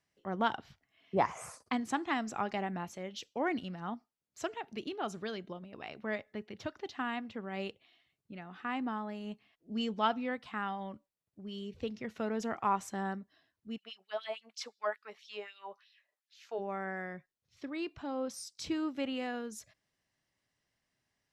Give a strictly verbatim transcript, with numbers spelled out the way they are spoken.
or love. Yes. And sometimes I'll get a message or an email. Sometimes the emails really blow me away, where like they took the time to write, you know, hi, Molly, we love your account. We think your photos are awesome. We'd be willing to work with you for three posts, two videos,